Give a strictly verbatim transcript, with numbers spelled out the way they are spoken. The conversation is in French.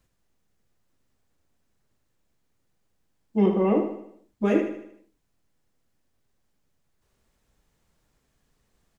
Mhm. Oui.